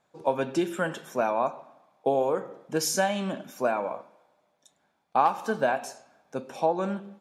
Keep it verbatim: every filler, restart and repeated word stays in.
of a different flower or the same flower. After that, the pollen